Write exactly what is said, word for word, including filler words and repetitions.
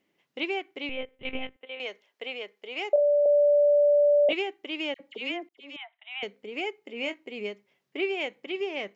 Привет, привет, привет, привет, привет, привет, привет, привет, привет, привет, привет, привет, привет, привет, привет, привет.